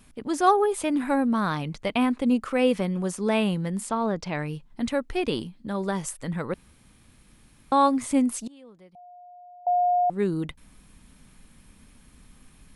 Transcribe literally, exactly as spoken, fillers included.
It was always in her mind that Anthony Craven was lame and solitary, and her pity no less than her long since yielded rude.